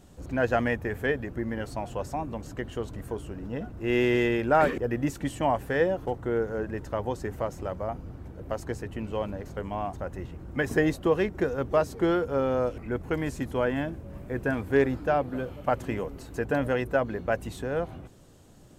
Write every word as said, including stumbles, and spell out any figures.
Ce qui n'a jamais été fait depuis mille neuf cent soixante, donc c'est quelque chose qu'il faut souligner. Et là, il y a des discussions à faire pour que les travaux s'effacent là-bas, parce que c'est une zone extrêmement stratégique. Mais c'est historique parce que euh, le premier citoyen est un véritable patriote, c'est un véritable bâtisseur.